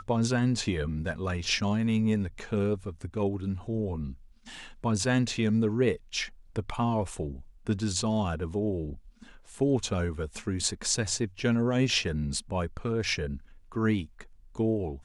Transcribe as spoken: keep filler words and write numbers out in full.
Byzantium that lay shining in the curve of the Golden Horn. Byzantium the rich, the powerful, the desired of all, fought over through successive generations by Persian, Greek, Gaul,